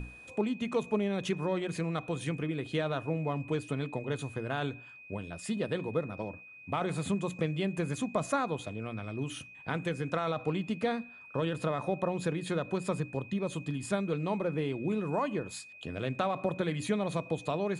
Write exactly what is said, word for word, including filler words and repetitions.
Políticos ponían a Chip Rogers en una posición privilegiada rumbo a un puesto en el Congreso Federal o en la silla del gobernador. Varios asuntos pendientes de su pasado salieron a la luz. Antes de entrar a la política, Rogers trabajó para un servicio de apuestas deportivas utilizando el nombre de Will Rogers, quien alentaba por televisión a los apostadores